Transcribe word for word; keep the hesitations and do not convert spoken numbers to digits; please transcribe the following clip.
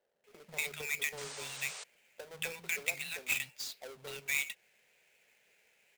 He committed fraud. Democratic elections, albeit